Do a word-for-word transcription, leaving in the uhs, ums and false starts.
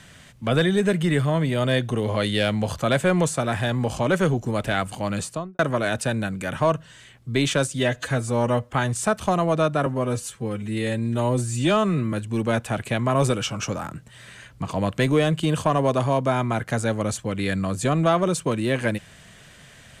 به دلیل درگیری ها میان گروه های مختلف مسلح مخالف حکومت افغانستان در ولایت ننگرهار بیش از یک هزار و پانصد خانواده در ولسوالی نازیان مجبور به ترک منازلشان شدند. مقامات میگویند که این خانواده ها به مرکز ولسوالی نازیان و ولسوالی غنی